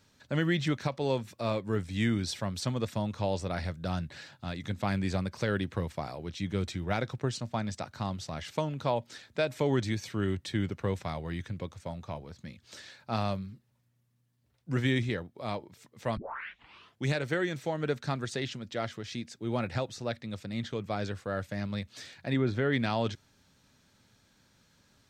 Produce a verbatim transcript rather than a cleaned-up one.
Let me read you a couple of uh, reviews from some of the phone calls that I have done. Uh, you can find these on the Clarity profile, which you go to radicalpersonalfinance.com slash phone call. That forwards you through to the profile where you can book a phone call with me. Um, review here uh, f- from... We had a very informative conversation with Joshua Sheets. We wanted help selecting a financial advisor for our family, and he was very knowledgeable.